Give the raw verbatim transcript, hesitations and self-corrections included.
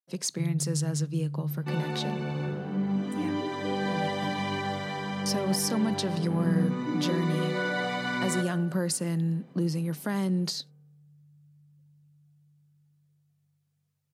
experiences as a vehicle for connection. Yeah. So, so much of your journey as a young person, losing your friend,